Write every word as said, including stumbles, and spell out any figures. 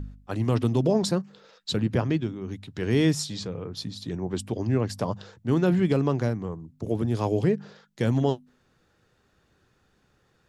à l'image d'un Dobranx, hein, ça lui permet de récupérer s'il si si, si y a une mauvaise tournure, et cetera. Mais on a vu également, quand même, pour revenir à Roré, qu'à un moment